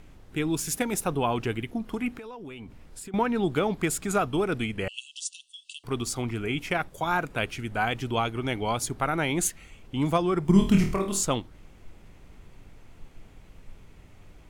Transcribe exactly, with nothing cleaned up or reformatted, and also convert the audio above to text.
pelo Sistema Estadual de Agricultura e pela U E M. Simone Lugão, pesquisadora do I D E A, a produção de leite é a quarta atividade do agronegócio paranaense em um valor bruto de produção.